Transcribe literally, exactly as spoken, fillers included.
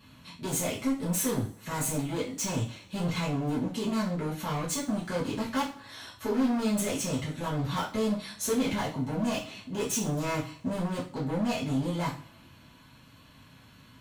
để dạy cách ứng xử và rèn luyện trẻ hình thành những kỹ năng đối phó trước nguy cơ bị bắt cóc. Phụ huynh nên dạy trẻ thuộc lòng họ tên, số điện thoại của bố mẹ, địa chỉ nhà, nghề nghiệp của bố mẹ để liên lạc.